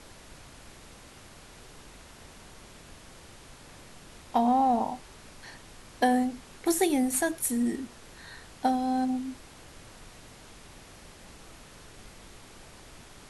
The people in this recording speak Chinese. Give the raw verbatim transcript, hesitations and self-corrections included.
哦，嗯、不是颜色纸，嗯、